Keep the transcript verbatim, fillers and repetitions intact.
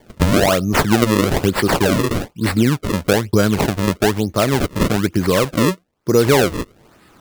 nos seguindo nas redes sociais. Os links, então, lá no P juntar na descrição do episódio. E por hoje é isso.